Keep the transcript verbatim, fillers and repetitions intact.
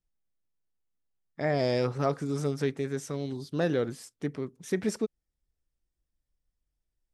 É, os rocks dos anos oitenta são os melhores. Tipo, sempre escuto.